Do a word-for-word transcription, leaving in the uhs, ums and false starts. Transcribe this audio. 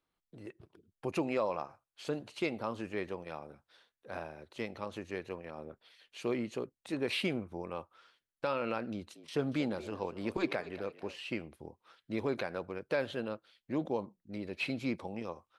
也不重要了，身健康是最重要的，呃，健康是最重要的。所以说这个幸福呢，当然了，你生病了之后，你会感觉到不幸福，你会感到不，但是呢，如果你的亲戚朋友